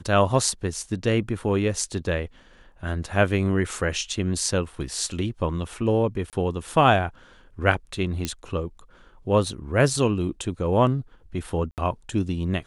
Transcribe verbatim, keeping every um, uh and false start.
at our hospice the day before yesterday, and having refreshed himself with sleep on the floor before the fire, wrapped in his cloak, was resolute to go on before dark to the next